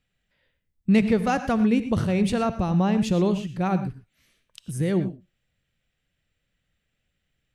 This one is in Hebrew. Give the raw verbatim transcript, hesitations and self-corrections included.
נקבה תמליט בחיים שלה פעמיים שלוש גג. זהו.